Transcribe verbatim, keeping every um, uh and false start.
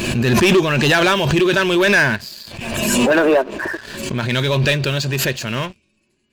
Del Piru, con el que ya hablamos. Piru, ¿qué tal? Muy buenas. Buenos días. Me imagino que contento, ¿no? Satisfecho, ¿no?